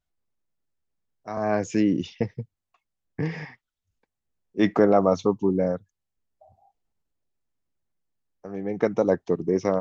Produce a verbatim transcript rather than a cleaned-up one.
Ah, sí. Y con la más popular. A mí me encanta el actor de esa,